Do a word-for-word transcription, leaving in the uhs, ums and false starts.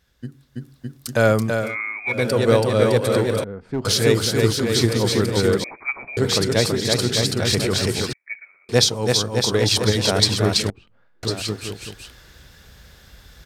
Um, uh, je bent ook je wel, bent, uh, je hebt ook uh, veel geschreven, geschreven over de kwaliteit van de instructies, geef je lessen over, colleges, presentaties, workshops.